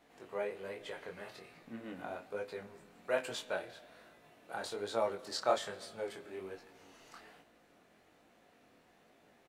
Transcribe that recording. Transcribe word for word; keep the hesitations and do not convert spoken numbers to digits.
the great late Giacometti. Mm-hmm. uh, but in retrospect, as a result of discussions, notably with